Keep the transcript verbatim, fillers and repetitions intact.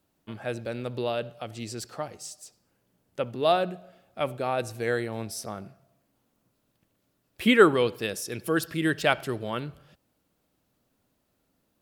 has been the blood of Jesus Christ, the blood of God's very own Son. Peter wrote this in First Peter chapter one.